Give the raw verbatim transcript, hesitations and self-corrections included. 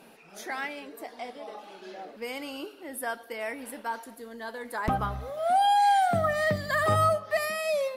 trying to edit a video. Vinny is up there. He's about to do another dive bomb. Woo! Hello, babe!